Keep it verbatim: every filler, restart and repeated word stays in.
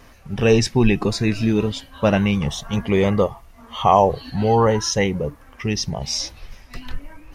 Reis publicó seis libros para niños, incluyendo "How Murray Saved Christmas".